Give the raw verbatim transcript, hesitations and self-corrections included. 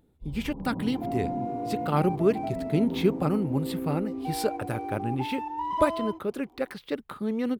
یہ چھ تکلیف دہ ز کارٕبٲرۍ کتھ کٔنۍ چھ پنن منصفانہٕ حصہٕ ادا کرنہٕ نش بچنہٕ خٲطرٕ ٹیکس چن خٲمین ہنٛد